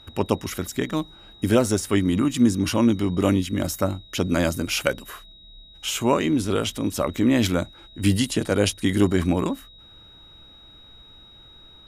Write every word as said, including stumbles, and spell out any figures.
potopu szwedzkiego i wraz ze swoimi ludźmi zmuszony był bronić miasta przed najazdem Szwedów. Szło im zresztą całkiem nieźle. Widzicie te resztki grubych murów?